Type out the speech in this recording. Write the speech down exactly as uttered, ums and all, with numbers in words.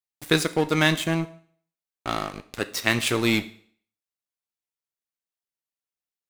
physical dimension, um, potentially